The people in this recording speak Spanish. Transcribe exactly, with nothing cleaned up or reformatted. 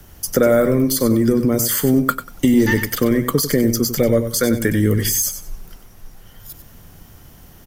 mostraron sonidos más funk y electrónicos que en sus trabajos anteriores.